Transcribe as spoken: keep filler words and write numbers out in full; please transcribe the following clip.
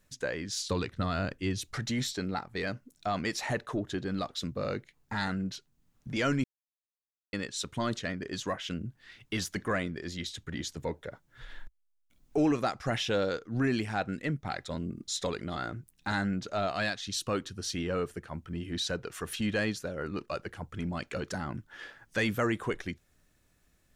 These days, Stolichnaya is produced in Latvia. Um, it's headquartered in Luxembourg, and the only in its supply chain that is Russian is the grain that is used to produce the vodka. All of that pressure really had an impact on Stolichnaya. And uh, I actually spoke to the C E O of the company, who said that for a few days there, it looked like the company might go down. They very quickly